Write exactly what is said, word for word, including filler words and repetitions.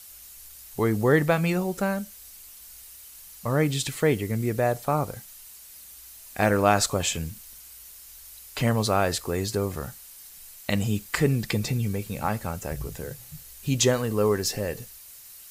Were you worried about me the whole time? Or are you just afraid you're going to be a bad father? At her last question, Caramel's eyes glazed over, and he couldn't continue making eye contact with her. He gently lowered his head,